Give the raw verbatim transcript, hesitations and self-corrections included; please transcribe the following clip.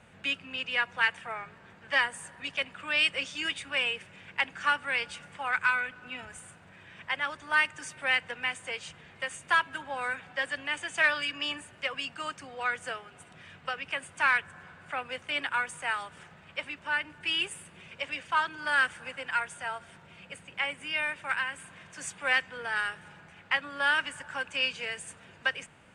big media platform. Thus, we can create a huge wave and coverage for our news. And I would like to spread the message that stop the war doesn't necessarily mean that we go to war zones, but we can start from within ourselves. If we find peace, if we found love within ourselves, it's easier for us to spread the love. And love is contagious, but it's